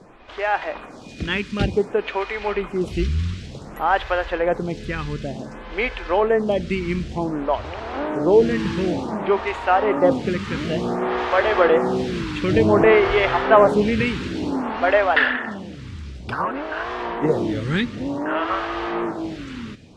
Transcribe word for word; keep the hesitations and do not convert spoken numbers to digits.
क्या है? Night market तो छोटी मोटी चीज थी, आज पता चलेगा तुम्हें क्या होता है। Meet Rowland at the impound lot. Rowland हो जो कि सारे डेब्ट कलेक्ट करता है, बड़े बड़े छोटे मोटे, ये हफ्ता वसूली नहीं, बड़े वाले। Yeah, you all right?